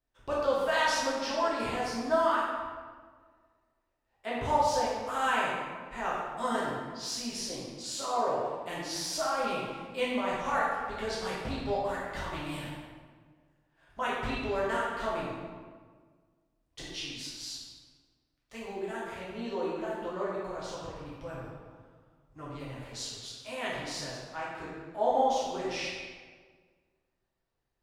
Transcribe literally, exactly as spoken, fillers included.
But the vast majority has not. And Paul's saying, I have unceasing sorrow and sighing in my heart because my people aren't coming in. My people are not coming to Jesus. Tengo un gran gemido y un gran dolor en mi corazón porque mi pueblo no viene a Jesús. And he says, I could almost wish